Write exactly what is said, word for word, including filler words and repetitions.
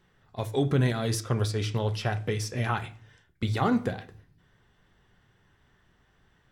of OpenAI's conversational chat-based A I. Beyond that,